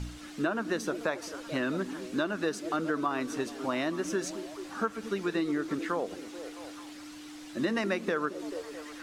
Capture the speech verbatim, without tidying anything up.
None of this affects him. None of this undermines his plan. This is perfectly within your control. And then they make their